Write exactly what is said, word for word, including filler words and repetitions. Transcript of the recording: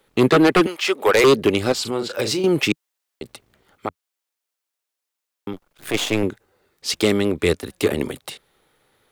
انٹرنیٹن چھِ گۄڈے دُنیاہس منٛز عظیٖم چیٖز فِشنگ سکیمنگ بیترِ تہِ أنۍ مٕتۍ